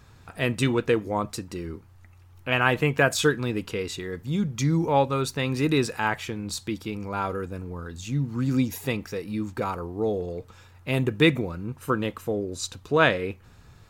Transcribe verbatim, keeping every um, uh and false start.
and do what they want to do. And I think that's certainly the case here. If you do all those things, it is action speaking louder than words. You really think that you've got a role, and a big one, for Nick Foles to play.